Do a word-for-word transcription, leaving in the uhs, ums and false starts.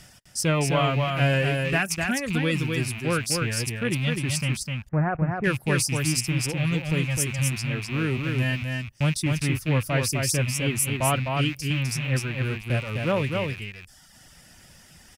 So, so um, uh, uh, that's, that's kind of the way that this works here. It's pretty, pretty interesting. interesting. What happens here, of course, is these teams will only play against the teams in their group, and then, then one, two, three, four, five, six, seven, eight is the bottom eight teams in every group that are relegated.